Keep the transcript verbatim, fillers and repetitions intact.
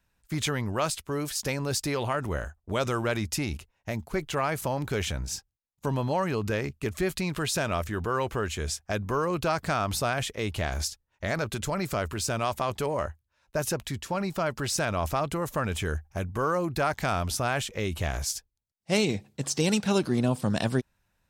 Featuring rust-proof stainless steel hardware, weather-ready teak, and quick-dry foam cushions. For Memorial Day, get fifteen percent off your Burrow purchase at burrow.com slash ACAST and up to twenty-five percent off outdoor. That's up to twenty-five percent off outdoor furniture at burrow.com slash ACAST. Hey, it's Danny Pellegrino from Every...